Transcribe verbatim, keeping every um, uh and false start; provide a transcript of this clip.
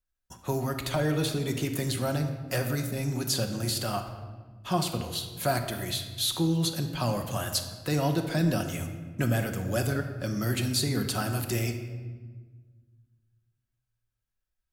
who work tirelessly to keep things running, everything would suddenly stop. Hospitals, factories, schools, and power plants, they all depend on you, no matter the weather, emergency, or time of day.